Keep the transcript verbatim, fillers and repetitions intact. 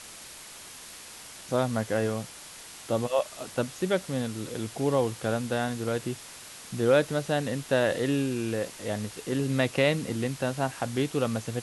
فاهمك ايوه. طب هو- طب سيبك من ال- الكورة والكلام ده يعني دلوقتي. دلوقتي مثلا انت ايه ال... يعني ايه المكان اللي انت مثلا حبيته لما سافرت